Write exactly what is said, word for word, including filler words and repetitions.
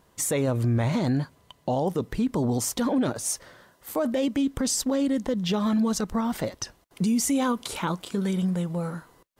say of man, all the people will stone us, for they be persuaded that John was a prophet. Do you see how calculating they were?